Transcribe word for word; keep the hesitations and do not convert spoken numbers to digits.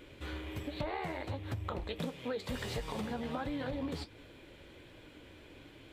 Eh, con que tú fuiste el que se comió a mi marido y a mis...